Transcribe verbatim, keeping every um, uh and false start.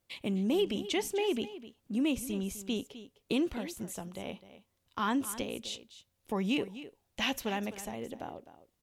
And maybe, just maybe, you may see me speak in person someday, on stage, for you. That's what I'm excited about.